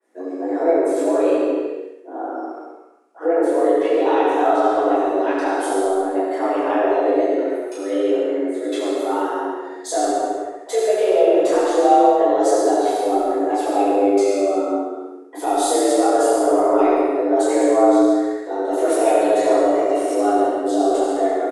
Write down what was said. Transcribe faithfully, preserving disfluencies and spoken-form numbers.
and like one hundred forty, uh, one hundred forty P I thousand on like the blacktops alone. I got county highway, I've been getting like three or three twenty-five. So two fifty maybe the top flow, unless it does flow, and that's what I agreed to. Um, if I was serious about this, one of where my investors was, um, the first thing I would do is go look at the flood zones up there.